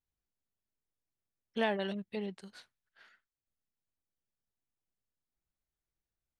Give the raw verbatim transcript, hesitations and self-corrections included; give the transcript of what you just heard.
Claro, los espíritus.